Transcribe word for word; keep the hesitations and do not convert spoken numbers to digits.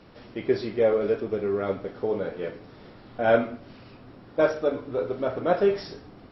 because you go a little bit around the corner here. Um, that's the, the, the mathematics.